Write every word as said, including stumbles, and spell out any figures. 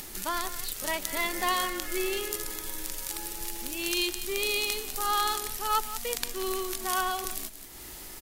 Was sprechen dann Sie? Sie ziehen von Kopf bis Fuß aus.